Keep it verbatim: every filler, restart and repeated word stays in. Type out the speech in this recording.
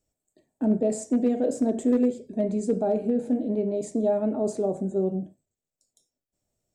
Am besten wäre es natürlich, wenn diese Beihilfen in den nächsten Jahren auslaufen würden.